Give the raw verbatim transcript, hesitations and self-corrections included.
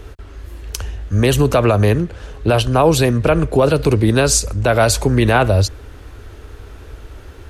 Més notablement, les naus empren quatre turbines de gas combinades.